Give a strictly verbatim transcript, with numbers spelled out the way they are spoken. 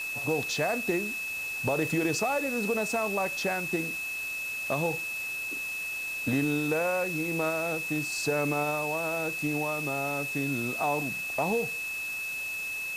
called chanting, but if you recite it, it's going to sound like chanting. Aho. Lillahi ma fi samawati wa ma fil ard. Aho.